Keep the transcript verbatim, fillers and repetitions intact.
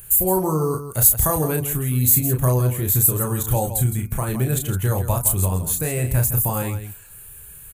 former uh, parliamentary, senior parliamentary assistant, whatever he's called, to the Prime Minister, Gerald Butts, was on the stand testifying.